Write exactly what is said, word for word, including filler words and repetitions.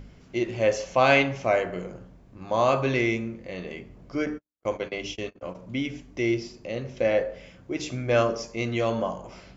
IT has fine fibre, marbling and A good combination of beef taste and fat which melts in your mouth